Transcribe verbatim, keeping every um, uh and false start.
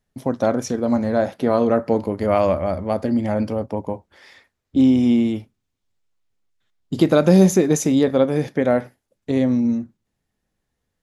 confortar de cierta manera es que va a durar poco, que va, va- va a terminar dentro de poco. Y, y que trates de, se- de seguir, trates de esperar. Em,